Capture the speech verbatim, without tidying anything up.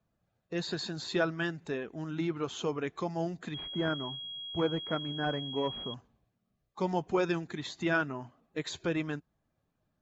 es esencialmente un libro sobre cómo un cristiano puede caminar en gozo. Cómo puede un cristiano experimentar